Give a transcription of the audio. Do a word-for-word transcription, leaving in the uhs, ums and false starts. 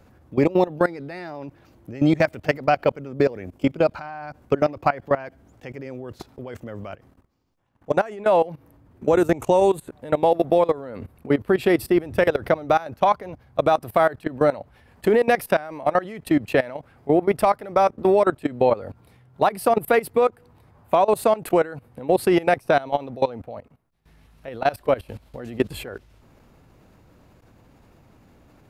We don't want to bring it down. Then you have to take it back up into the building. Keep it up high, put it on the pipe rack, take it in where it's away from everybody. Well, now you know what is enclosed in a mobile boiler room. We appreciate Stephen Taylor coming by and talking about the fire tube rental. Tune in next time on our YouTube channel where we'll be talking about the water tube boiler. Like us on Facebook, follow us on Twitter, and we'll see you next time on The Boiling Point. Hey, last question. Where'd you get the shirt?